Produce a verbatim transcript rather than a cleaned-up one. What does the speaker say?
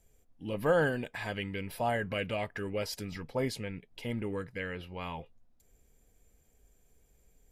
Laverne, having been fired by Doctor Weston's replacement, came to work there as well.